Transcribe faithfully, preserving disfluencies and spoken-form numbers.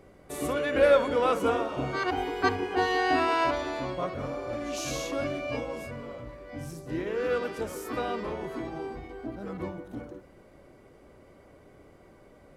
Судьбе в глаза, пока еще не поздно сделать остановку, кондуктор.